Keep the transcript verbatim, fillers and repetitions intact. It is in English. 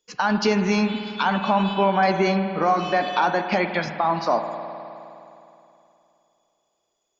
It's unchanging, uncompromising rock that other characters bounce off.